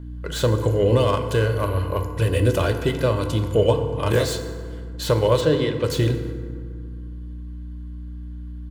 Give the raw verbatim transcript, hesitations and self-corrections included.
som er coronaramte, og, og blandt andet dig, Peter, og din bror, Anders, ja. som også hjælper til.